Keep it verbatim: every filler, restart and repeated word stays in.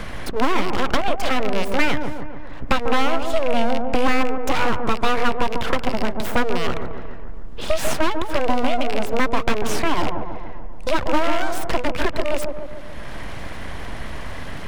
Well, I tell you now. But now he knew beyond doubt that there had been talking with somewhere. He swung from the limb in his mother untrue. Yet where else could the company's